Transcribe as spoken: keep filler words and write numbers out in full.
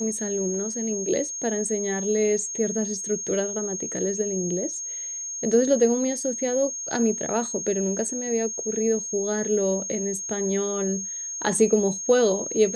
mis alumnos en inglés para enseñarles ciertas estructuras gramaticales del inglés. Entonces lo tengo muy asociado a mi trabajo, pero nunca se me había ocurrido jugarlo en español así como juego. Y he